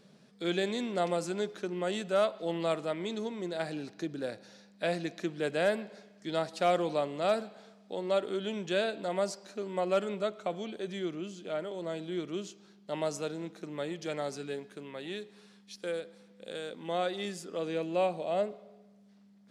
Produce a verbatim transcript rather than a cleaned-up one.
Ölenin namazını kılmayı da onlardan minhum min ehlil kıble. Ehli kıbleden günahkar olanlar, onlar ölünce namaz kılmalarını da kabul ediyoruz. Yani onaylıyoruz. Namazlarını kılmayı, cenazelerini kılmayı. İşte e, Maiz radıyallahu anh